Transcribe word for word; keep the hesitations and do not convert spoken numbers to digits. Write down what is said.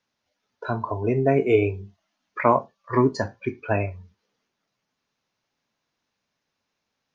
ทำของเล่นได้เองเพราะรู้จักพลิกแพลง